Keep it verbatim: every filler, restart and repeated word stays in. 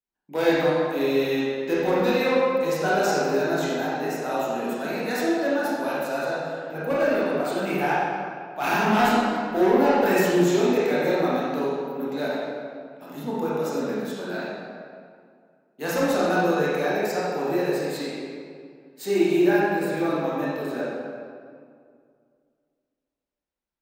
Bueno, eh, de por medio está la seguridad nacional de Estados Unidos. Ahí ya son temas fuertes. O sea, recuerden lo que pasó en Irak, para más por una presunción de que había armamento nuclear. Lo mismo puede pasar en Venezuela. Ya estamos hablando de que Alexa podría decir sí. Sí, Irán les dio armamento, o sea,